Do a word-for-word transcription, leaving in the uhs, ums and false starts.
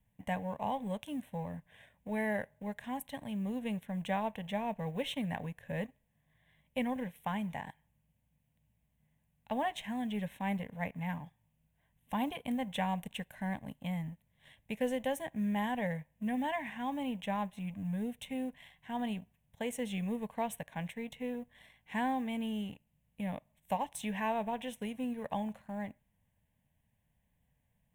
that we're all looking for, where we're constantly moving from job to job or wishing that we could in order to find that. I want to challenge you to find it right now. Find it in the job that you're currently in, because it doesn't matter, no matter how many jobs you move to, how many places you move across the country to, how many, you know, thoughts you have about just leaving your own current